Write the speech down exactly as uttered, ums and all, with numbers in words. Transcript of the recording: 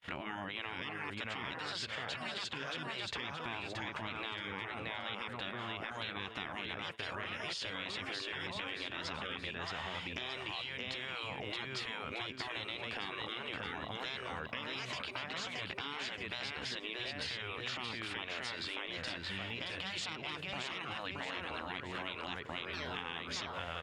Or, you know, I don't have to try. This is just just talk about talk right now. Right now, I have to really worry about that right now. You have to really serious if you're serious doing it as a hobby. As a hobby. And you do want to make an income on your own. Then, I think you need to think as a business, and you need to track finances. You need to. And guys, I don't really believe in the right brain, left brain,